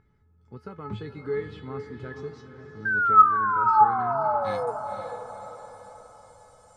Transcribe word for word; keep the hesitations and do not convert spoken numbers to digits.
What's up? I'm Shaky Graves from Austin, Texas. I'm in the John Lennon bus right now. Yeah.